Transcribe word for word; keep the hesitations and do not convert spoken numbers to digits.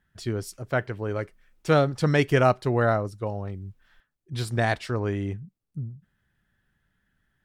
to effectively like to to make it up to where I was going just naturally